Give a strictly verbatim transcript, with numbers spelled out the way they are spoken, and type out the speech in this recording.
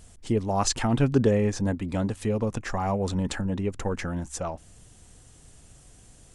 He had lost count of the days and had begun to feel that the trial was an eternity of torture in itself.